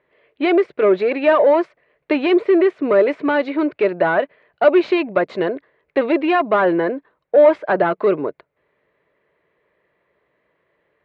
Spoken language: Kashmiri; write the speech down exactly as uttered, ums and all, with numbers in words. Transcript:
ییٚمِس پروجیریا اوس تہٕ ییٚمۍ سٕنٛدِس مٲلِس ماجہِ ہُنٛد کِردار ابھیشیک بچنن تہٕ ودیا بالنن اوس ادا کوٚرمُت۔